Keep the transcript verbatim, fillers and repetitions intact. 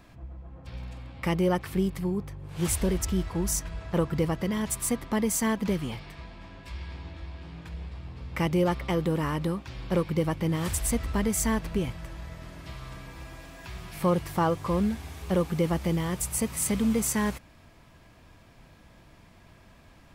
Cadillac Fleetwood, historický kus, rok devatenáct set padesát devět. Cadillac Eldorado, rok devatenáct set padesát pět. Ford Falcon, rok devatenáct set sedmdesát.